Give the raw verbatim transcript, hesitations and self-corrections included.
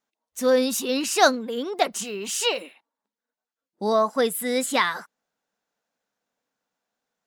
遵循圣灵的指示，我会撕下